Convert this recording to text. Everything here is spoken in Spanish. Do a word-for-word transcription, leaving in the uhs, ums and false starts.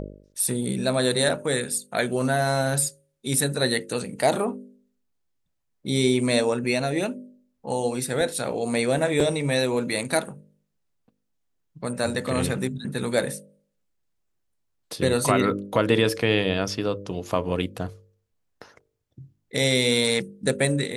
Sí, la mayoría, pues, algunas hice trayectos en carro y me devolvía en avión, o viceversa, o me iba en avión y me devolvía en carro, con tal de Ok, conocer diferentes lugares. sí. Pero sí, ¿Cuál, cuál dirías que ha sido tu favorita? eh, depende.